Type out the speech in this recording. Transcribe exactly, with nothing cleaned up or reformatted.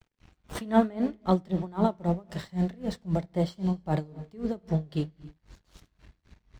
Finalment, el tribunal aprova que Henry es converteixi en un pare adoptiu de Punky.